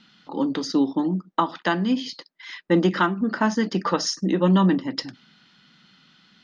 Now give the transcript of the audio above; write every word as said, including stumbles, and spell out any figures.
Untersuchung auch dann nicht, wenn die Krankenkasse die Kosten übernommen hätte.